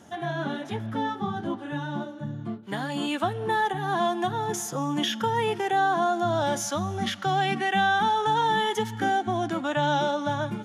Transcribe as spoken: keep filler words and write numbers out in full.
Она девка воду брала, на Ивана рано солнышко играло, солнышко играло, девка воду брала.